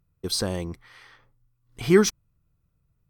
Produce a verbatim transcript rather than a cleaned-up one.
of saying, here's